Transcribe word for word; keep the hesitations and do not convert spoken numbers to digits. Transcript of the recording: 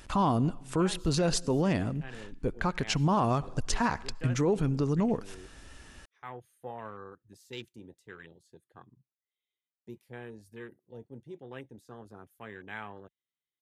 Khan first possessed the land, but Kakachama attacked and drove him to the north. How far the safety materials have come. Because they're, like, when people light themselves on fire now, like,